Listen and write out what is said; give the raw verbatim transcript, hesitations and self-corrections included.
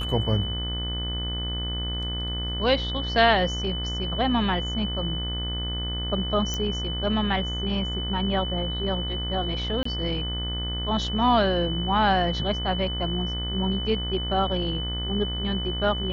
campagne. Ouais, je trouve ça, c'est c'est vraiment malsain comme, comme pensée. C'est vraiment malsain cette manière d'agir, de faire les choses. Et franchement, euh, moi, je reste avec euh, mon, mon idée de départ et mon opinion de départ.